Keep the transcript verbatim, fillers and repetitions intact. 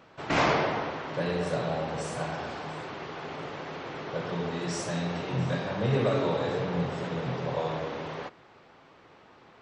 Reza besar. Tertulis saking kami bago